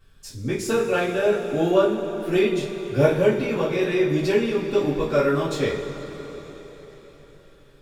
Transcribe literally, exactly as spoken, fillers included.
Mixer grinder, oven, fridge, ઘરઘંટી વગેરે વીજળીયુક્ત ઉપકરણો છે.